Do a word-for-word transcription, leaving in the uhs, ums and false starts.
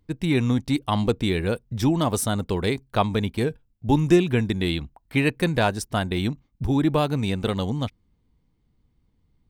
ആയിരത്തി എണ്ണൂറ്റി അമ്പത്തിയേഴ് ജൂൺ അവസാനത്തോടെ കമ്പനിക്ക് ബുന്ദേൽഖണ്ഡിന്റെയും കിഴക്കൻ രാജസ്ഥാന്റെയും ഭൂരിഭാഗ നിയന്ത്രണവും നഷ്ടമായി.